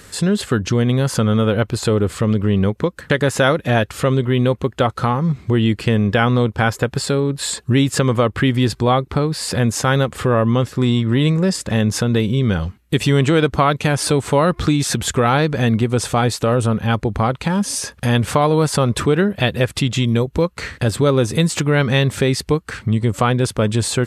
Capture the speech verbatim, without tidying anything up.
Listeners, for joining us on another episode of From the Green Notebook. Check us out at from the green notebook dot com, where you can download past episodes, read some of our previous blog posts, and sign up for our monthly reading list and Sunday email. If you enjoy the podcast so far, please subscribe and give us five stars on Apple Podcasts, and follow us on Twitter at F T G Notebook, as well as Instagram and Facebook. You can find us by just searching